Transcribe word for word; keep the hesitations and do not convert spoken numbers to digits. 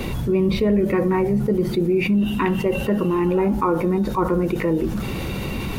Windshell recognizes the distribution and sets the command line arguments automatically.